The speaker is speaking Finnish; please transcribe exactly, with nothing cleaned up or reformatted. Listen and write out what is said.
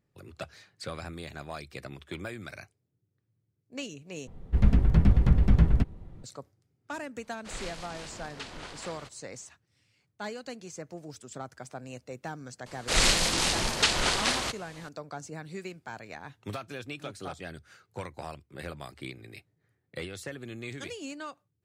Mutta se on vähän miehenä vaikeaa, mutta kyllä mä ymmärrän. Niin, niin. Olisiko parempi tanssia vaan jossain sortseissa? Tai jotenkin se puvustus ratkaista niin, ettei tämmöistä käy. Ammattilainenhan ton kanssa ihan hyvin pärjää. Mutta ajattelin, jos Niklaksella olisi jäänyt korkohelmaan kiinni, niin ei olisi selvinnyt niin hyvin. No niin, no